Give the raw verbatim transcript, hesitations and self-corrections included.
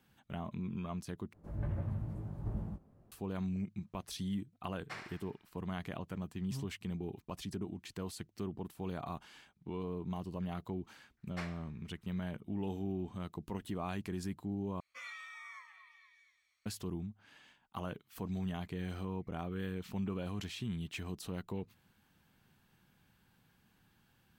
v rámci jako folia patří, ale je to forma nějaké alternativní hmm. složky, nebo patří to do určitého sektoru portfolia a uh, má to tam nějakou, uh, řekněme, úlohu jako protiváhy k riziku a investorům, ale formou nějakého právě fondového řešení, něčeho, co jako